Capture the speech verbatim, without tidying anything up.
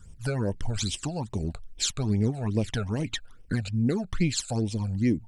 There are purses full of gold, spilling over left and right, and no piece falls on you.